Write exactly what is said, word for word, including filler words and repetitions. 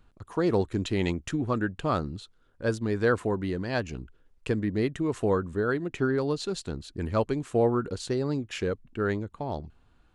A cradle containing two hundred tons, as may therefore be imagined, can be made to afford very material assistance in helping forward a sailing ship during a calm.